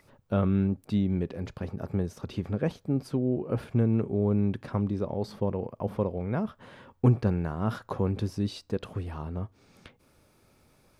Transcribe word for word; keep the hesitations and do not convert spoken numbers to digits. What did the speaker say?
ähm, die mit entsprechend administrativen Rechten zu öffnen, und kam dieser Ausforder- Aufforderung nach. Und danach konnte sich der Trojaner